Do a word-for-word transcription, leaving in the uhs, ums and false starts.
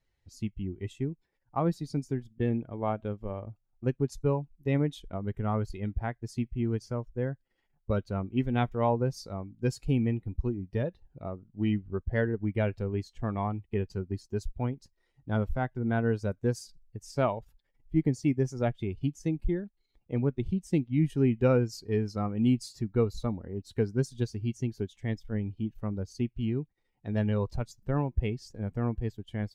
C P U issue. Obviously, since there's been a lot of uh, liquid spill damage, um, it can obviously impact the C P U itself there. But um, even after all this, um, this came in completely dead. Uh, we repaired it. We got it to at least turn on, get it to at least this point. Now, the fact of the matter is that this itself, if you can see, this is actually a heatsink here. And what the heatsink usually does is um, it needs to go somewhere. It's because this is just a heatsink, so it's transferring heat from the C P U, and then it will touch the thermal paste, and the thermal paste will transfer